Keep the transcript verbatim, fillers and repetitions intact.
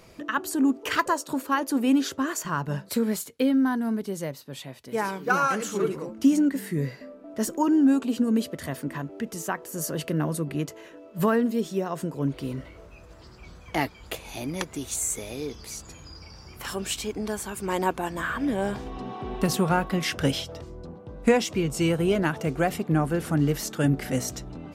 absolut katastrophal zu wenig Spaß habe. Du bist immer nur mit dir selbst beschäftigt. Ja, ja, ja, Entschuldigung. Diesem Gefühl, das unmöglich nur mich betreffen kann, bitte sagt, dass es euch genauso geht, wollen wir hier auf den Grund gehen. Erkenne dich selbst. Warum steht denn das auf meiner Banane? Das Orakel spricht. Hörspielserie nach der Graphic Novel von Liv Strömquist.